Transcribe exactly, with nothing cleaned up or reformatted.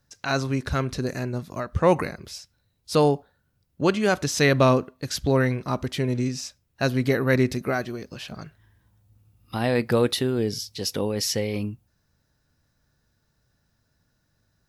as we come to the end of our programs. So what do you have to say about exploring opportunities as we get ready to graduate, LaShawn? My go-to is just always saying,